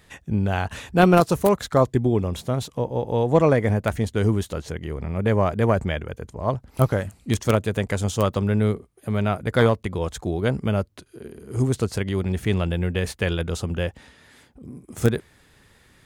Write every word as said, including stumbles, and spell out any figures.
Nej. Nej, men alltså folk ska alltid bo någonstans och, och, och våra lägenheter finns då i huvudstadsregionen och det var, det var ett medvetet val. Okay. Just för att jag tänker som så att om det nu, jag menar, det kan ju alltid gå åt skogen, men att uh, huvudstadsregionen i Finland är nu det stället då som det, för det